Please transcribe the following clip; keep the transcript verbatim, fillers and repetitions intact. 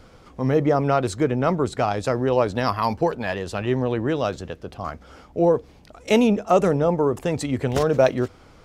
Or maybe I'm not as good a numbers guy as I realize now how important that is. I didn't really realize it at the time. Or any other number of things that you can learn about your